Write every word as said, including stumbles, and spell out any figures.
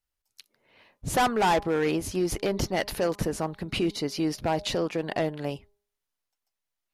Some libraries use Internet filters on computers used by children only.